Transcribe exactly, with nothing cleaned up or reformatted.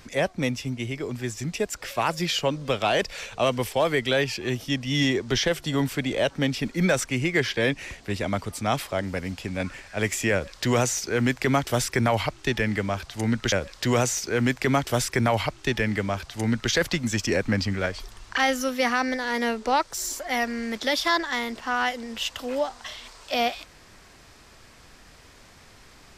Erdmännchengehege und wir sind jetzt quasi schon bereit. Aber bevor wir gleich hier die Beschäftigung für die Erdmännchen in das Gehege stellen, will ich einmal kurz nachfragen bei den Kindern. Alexia, du hast äh, mitgemacht. Was genau habt ihr denn gemacht? Womit besch- du hast äh, mitgemacht. Was genau habt ihr denn gemacht? Womit beschäftigen sich die Erdmännchen gleich? Also wir haben in eine Box ähm, mit Löchern ein paar in Stroh äh,